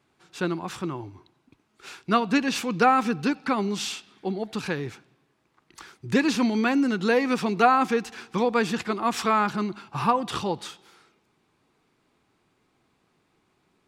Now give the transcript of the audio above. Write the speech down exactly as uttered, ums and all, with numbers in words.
zijn hem afgenomen. Nou, dit is voor David de kans om op te geven. Dit is een moment in het leven van David waarop hij zich kan afvragen, houdt God